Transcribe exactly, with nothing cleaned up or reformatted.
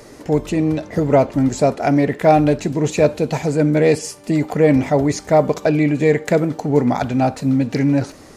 ፑቲን ሕቡራት መንግስታት ኣሜሪካ ነቲ ብሩስያ ተታሕዘ መሬት ዩክሬን ሓዊስካ ብቐሊሉ ዘይርከብን ክቡር ማዕድናትን ምድርን